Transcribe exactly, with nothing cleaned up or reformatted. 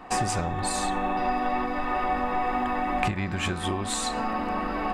precisamos. Querido Jesus,